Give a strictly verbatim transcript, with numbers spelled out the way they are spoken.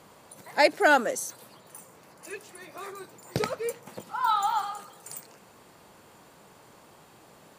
I promise.